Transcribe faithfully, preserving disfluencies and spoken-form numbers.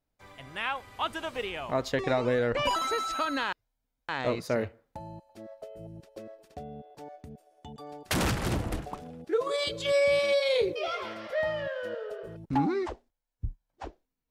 And now, onto the video. I'll check it out later. This is so nice. Oh, sorry. Luigi! Hmm?